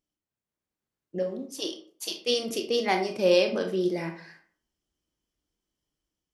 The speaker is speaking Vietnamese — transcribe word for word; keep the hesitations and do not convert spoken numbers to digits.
Đúng, chị chị tin chị tin là như thế, bởi vì là